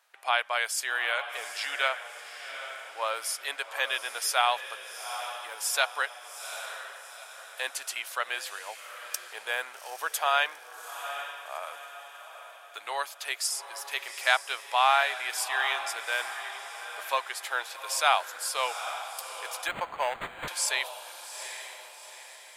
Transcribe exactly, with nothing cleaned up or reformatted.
occupied by Assyria, and Judah was independent in the south, but yet a separate entity from Israel. And then over time, uh, the north takes is taken captive by the Assyrians, and then the focus turns to the south. And so it's difficult to say